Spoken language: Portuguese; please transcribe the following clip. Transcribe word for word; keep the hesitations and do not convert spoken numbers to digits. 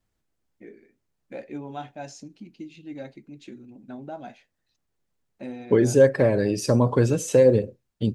Eu, eu vou marcar assim que, que desligar aqui contigo. Não, não dá mais. Pois É, é, cara, isso é uma coisa séria.